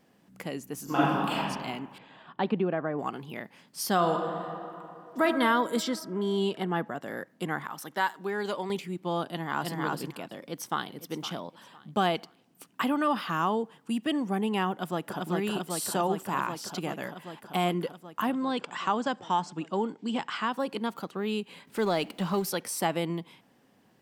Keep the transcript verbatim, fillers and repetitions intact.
because this is my podcast and I could do whatever I want on here. So right now it's just me and my brother in our house. Like that, we're the only two people in our house in and our we're house living together. It's fine. It's, it's been fine. chill. It's but I don't know how we've been running out of like cutlery of like, of like, so of like, fast of like, together, of like, of like, and of like, I'm like, how is that possible? We own we have like enough cutlery for like to host like seven